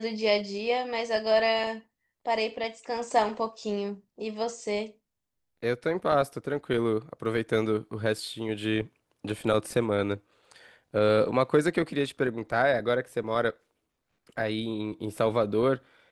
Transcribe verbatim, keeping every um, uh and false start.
do dia a dia, mas agora parei para descansar um pouquinho. E você? Eu tô em paz, tô tranquilo, aproveitando o restinho de, de final de semana. Ah, uma coisa que eu queria te perguntar é, agora que você mora aí em, em Salvador,